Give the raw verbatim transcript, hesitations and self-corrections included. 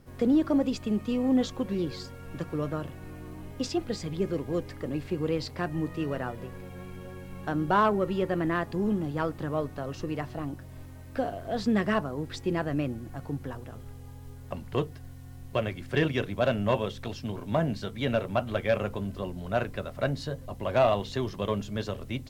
Tenia com a distintiu un escut llis, de color d'or, i sempre s'havia d'orgut que no hi figurés cap motiu heràldic. En va ho havia demanat una i altra volta al sobirà franc, que es negava obstinadament a complaure'l. Amb tot, quan a Guifré li arribaren noves que els normands havien armat la guerra contra el monarca de França, a plegar els seus barons més ardits,